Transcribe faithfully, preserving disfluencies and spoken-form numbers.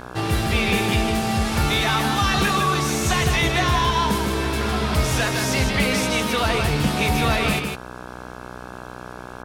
Береги, я молюсь за тебя, за все песни твои и твои.